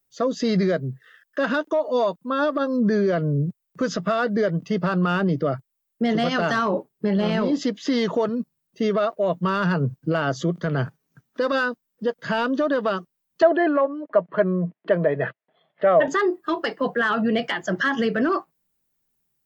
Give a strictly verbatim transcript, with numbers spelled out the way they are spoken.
เศร้าสี่เดือนก็ฮักก็ออกมาบางเดือนพฤษภาเดือนที่ผ่านมานี่ตัวแม่นแล้วเจ้าแม่นแล้วมีสิบสี่คนที่ว่าออกมาหั่นล่าสุดหั่นน่ะแต่ว่าอยากถามเจ้าได้ว่าเจ้าได้ล้มกับเพิ่นจังได๋เนี่ยเจ้าซั่นเฮาไปพบลาวอยู่ในการสัมภาษณ์เลยบ่เนาะ